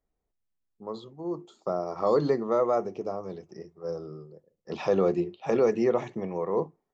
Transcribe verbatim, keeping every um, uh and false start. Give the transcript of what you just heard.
مظبوط. فهقول لك بقى بعد كده عملت ايه بقى ال- الحلوة دي الحلوة دي راحت من وراه